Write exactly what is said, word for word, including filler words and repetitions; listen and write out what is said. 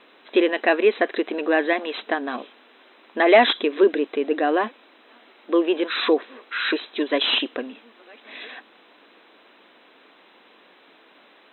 сидели на ковре с открытыми глазами и стонал. На ляжке, выбритой догола, был виден шов с шестью защипами.